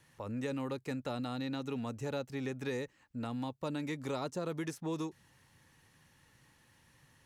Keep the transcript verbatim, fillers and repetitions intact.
ಪಂದ್ಯ ನೋಡಕ್ಕೇಂತ ನಾನೇನಾದ್ರೂ ಮಧ್ಯರಾತ್ರಿಲ್ ಎದ್ರೆ ನಮ್ಮಪ್ಪ ನಂಗೆ ಗ್ರಾಚಾರ ಬಿಡಿಸ್ಬೋದು.